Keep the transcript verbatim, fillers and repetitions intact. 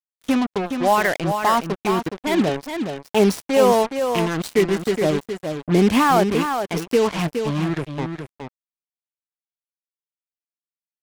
chemical water and fossil fuel dependence, and still, and I'm sure this is a mentality, and still have beautiful